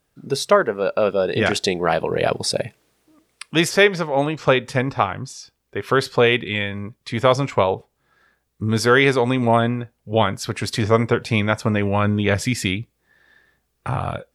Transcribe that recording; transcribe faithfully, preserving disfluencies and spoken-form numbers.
the start of, a, of an interesting yeah. rivalry, I will say. These teams have only played ten times. They first played in two thousand twelve. Missouri has only won once, which was two thousand thirteen. That's when they won the S E C. Uh,